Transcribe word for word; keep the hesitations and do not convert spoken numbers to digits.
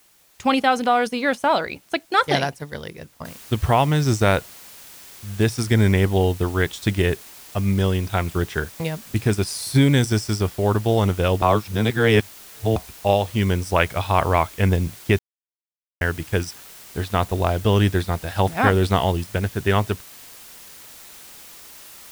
twenty thousand dollars a year of salary. It's like nothing. Yeah, that's a really good point. The problem is, is that this is going to enable the rich to get a million times richer. Yep. Because as soon as this is affordable and available, integrate all humans like a hot rock and then get there because there's not the liability, there's not the health care, yeah. there's not all these benefits. They don't have to